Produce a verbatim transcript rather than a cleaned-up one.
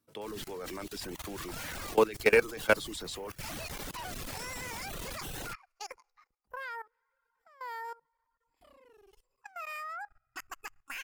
todos los gobernantes en turno o de querer dejar sucesor.